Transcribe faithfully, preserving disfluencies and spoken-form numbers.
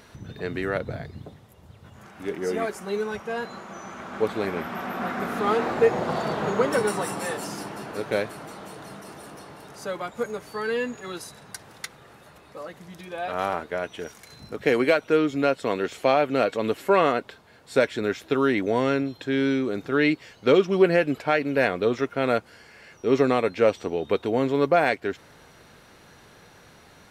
and be right back. You get your, See how it's leaning like that? What's leaning? Like the front, the, the window goes like this. Okay. So by putting the front in, it was, but like if you do that. Ah, gotcha. Okay, we got those nuts on. There's five nuts. On the front section, there's three. One, two, and three. Those we went ahead and tightened down. Those are kind of, those are not adjustable. But the ones on the back, there's